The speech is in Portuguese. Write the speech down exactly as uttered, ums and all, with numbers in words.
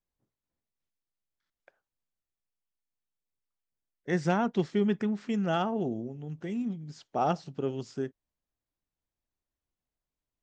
Exato, o filme tem um final, não tem espaço para você.